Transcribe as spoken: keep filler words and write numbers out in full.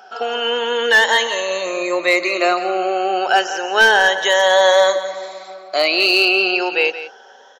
أن يبدله أزواجا أن يبدله